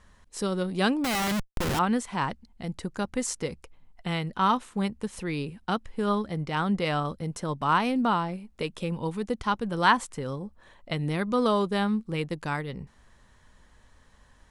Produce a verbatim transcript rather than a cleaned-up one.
So the young man put on his hat and took up his stick, and off went the three, up hill and down dale, until by and by they came over the top of the last hill, and there below them lay the garden.